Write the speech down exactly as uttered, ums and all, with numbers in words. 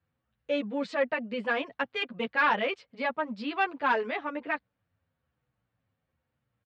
एहि बुशर्टक डिजाइन एतेक बेकार अछि जे अपन जीवन कालमे हम एकरा